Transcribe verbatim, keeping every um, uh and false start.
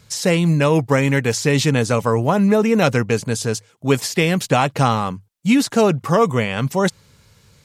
Same no-brainer decision as over one million other businesses with Stamps dot com. Use code PROGRAM for